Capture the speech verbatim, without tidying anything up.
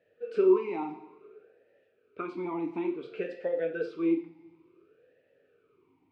to Leah. Pastor, we already think there's kids program this week.